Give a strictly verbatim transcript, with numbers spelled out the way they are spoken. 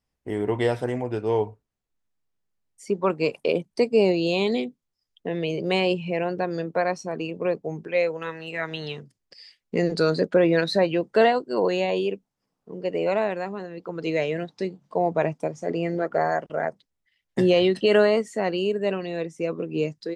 Yo creo que ya salimos de todo. Sí, porque este que viene, a mí me dijeron también para salir porque cumple una amiga mía. Entonces, pero yo no sé, yo creo que voy a ir, aunque te digo la verdad, cuando como te digo, yo no estoy como para estar saliendo a cada rato. Y ya yo quiero es salir de la universidad porque ya estoy